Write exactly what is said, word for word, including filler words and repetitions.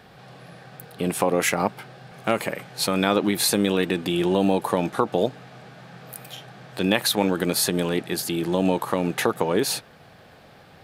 in Photoshop. Okay, so now that we've simulated the Lomo Chrome Purple, the next one we're going to simulate is the Lomo Chrome Turquoise.